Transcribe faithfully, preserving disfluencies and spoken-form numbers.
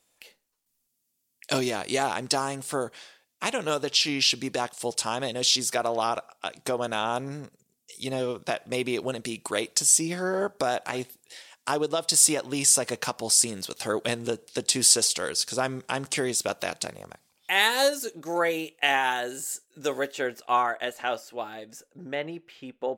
Oh, yeah. Yeah. I'm dying for, I don't know that she should be back full time. I know she's got a lot going on, you know, that maybe it wouldn't be great to see her, but I, I would love to see at least like a couple scenes with her and the, the two sisters. Cause I'm, I'm curious about that dynamic. As great as the Richards are as housewives, many people